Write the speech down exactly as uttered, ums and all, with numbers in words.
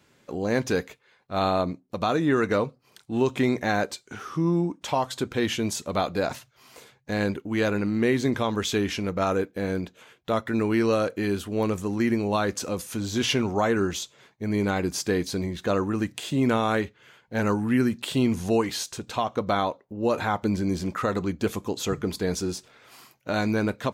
Atlantic um, about a year ago, looking at who talks to patients about death. And we had an amazing conversation about it. And Doctor Nouila is one of the leading lights of physician writers in the United States. And he's got a really keen eye and a really keen voice to talk about what happens in these incredibly difficult circumstances. And then a couple